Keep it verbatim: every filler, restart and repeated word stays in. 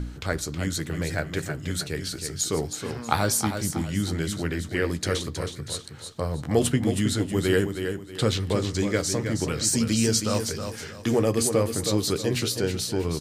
types of music and may have different use cases. And so I see people using this where they barely touch the buttons. Uh, most people use it where they're touching buttons. Then you got some people that are C D and stuff and doing other stuff. And so it's an interesting sort of